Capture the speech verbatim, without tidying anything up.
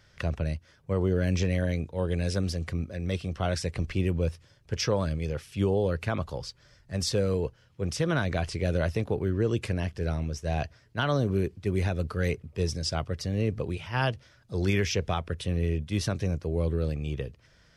company where we were engineering organisms and, com- and making products that competed with petroleum, either fuel or chemicals. And so when Tim and I got together, I think what we really connected on was that not only did we have a great business opportunity, but we had a leadership opportunity to do something that the world really needed.